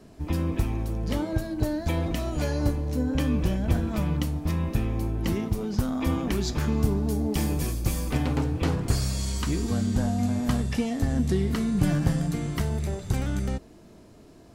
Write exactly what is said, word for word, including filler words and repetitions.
You and I can't deny